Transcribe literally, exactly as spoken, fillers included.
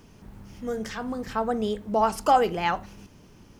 มึงครับมึงครับวันนี้บอสกอลอีกแล้ว